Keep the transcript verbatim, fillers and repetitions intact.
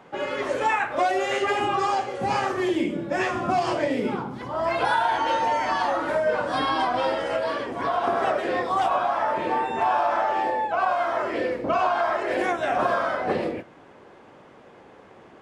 My name is not Barbie, it's Bobby!